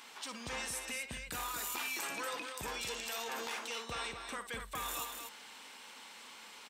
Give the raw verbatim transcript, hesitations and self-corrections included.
You missed it, God, he's real. Who you know, make your life perfect, follow.